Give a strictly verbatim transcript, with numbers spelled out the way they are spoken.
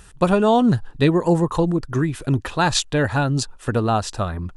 But anon they were overcome with grief and clasped their hands for the last time.